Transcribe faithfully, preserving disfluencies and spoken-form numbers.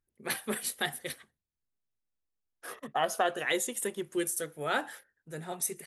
Was mein, als mein dreißigster Geburtstag war. Und dann haben sie